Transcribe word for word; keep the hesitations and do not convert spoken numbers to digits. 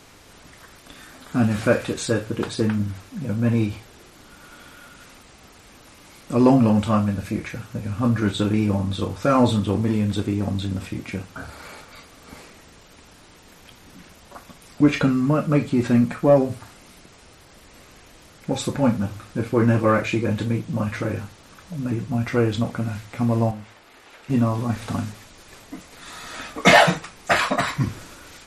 And in fact it's said that it's in, you know, many, a long, long time in the future, you know, hundreds of eons or thousands or millions of eons in the future. Which can might make you think, well, what's the point then, if we're never actually going to meet Maitreya? Maitreya is not going to come along in our lifetime.